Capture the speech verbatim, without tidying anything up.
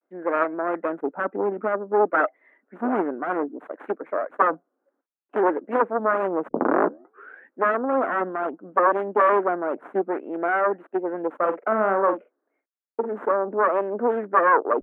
that are more densely populated, probably, but for some reason, mine was just, like, super short. So, it was a beautiful morning. It was normally on, like, voting days, I'm, like, super emo, just because I'm just like, oh, like, this is so important, please vote, like,